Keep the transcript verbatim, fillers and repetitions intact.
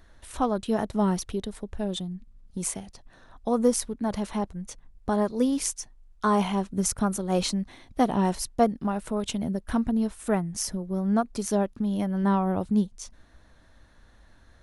"Followed your advice, beautiful Persian," he said. "All this would not have happened, but at least I have this consolation, that I have spent my fortune in the company of friends who will not desert me in an hour of need."